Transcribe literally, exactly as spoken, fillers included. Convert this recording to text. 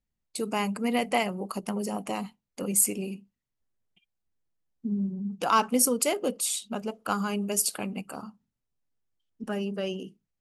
जो बैंक में रहता है वो खत्म हो जाता है, तो इसीलिए। हम्म, तो आपने सोचा है कुछ, मतलब कहाँ इन्वेस्ट करने का? वही वही।